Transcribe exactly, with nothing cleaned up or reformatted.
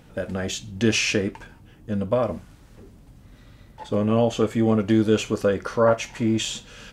that nice dish shape in the bottom. So, and also if you want to do this with a crotch piece,